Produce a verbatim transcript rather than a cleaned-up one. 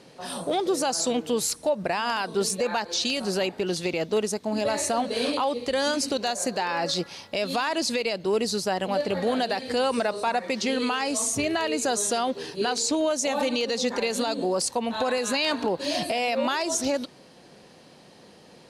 Um dos assuntos cobrados, debatidos aí pelos vereadores é com relação ao trânsito da cidade. É, vários vereadores usaram a tribuna da Câmara para pedir mais sinalização nas ruas e avenidas de Três Lagoas, como, por exemplo, é, mais redução